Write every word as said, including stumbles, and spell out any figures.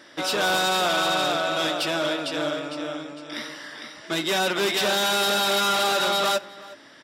مگر بکر